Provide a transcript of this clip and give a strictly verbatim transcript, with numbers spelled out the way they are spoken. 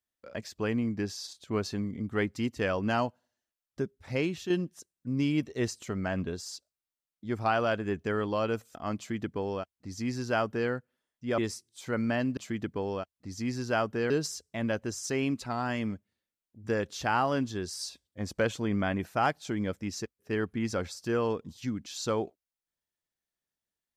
explaining this to us in, in great detail. Now, the patient need is tremendous. You've highlighted it. There are a lot of untreatable diseases out there. There is tremendous treatable diseases out there. And at the same time, the challenges, especially in manufacturing of these therapies, are still huge. So